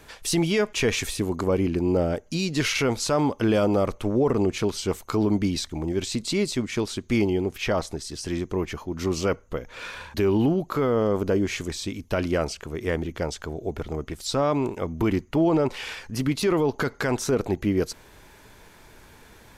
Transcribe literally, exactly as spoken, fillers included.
В семье чаще всего говорили на идише. Сам Леонард Уоррен учился в Колумбийском университете, учился пению, ну, в частности, среди прочих, у Джузеппе де Лука, выдающегося итальянского и американского оперного певца, баритона. Дебютировал как концертный певец